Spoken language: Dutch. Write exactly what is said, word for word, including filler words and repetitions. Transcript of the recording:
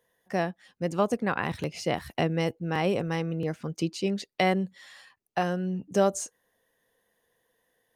met wat ik nou eigenlijk zeg en met mij en mijn manier van teachings en, ehm, dat